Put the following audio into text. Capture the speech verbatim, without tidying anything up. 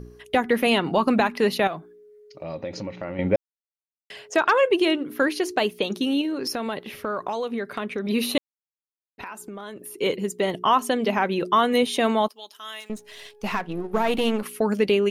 Doctor Pham, welcome back to the show. Uh, thanks so much for having me back. So I want to begin first just by thanking you so much for all of your contributions. Past months. It has been awesome to have you on this show multiple times, to have you writing for the Daily